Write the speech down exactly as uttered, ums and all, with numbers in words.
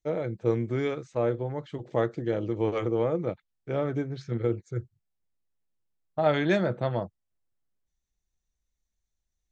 Yani tanıdığa sahip olmak çok farklı geldi bu arada bana da. Devam edebilirsin böylece. Ha öyle mi? Tamam.